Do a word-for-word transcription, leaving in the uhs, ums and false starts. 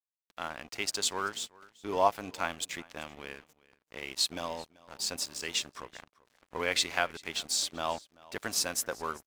uh, and taste disorders, we will oftentimes treat them with a smell uh, sensitization program, where we actually have the patient smell different scents that we're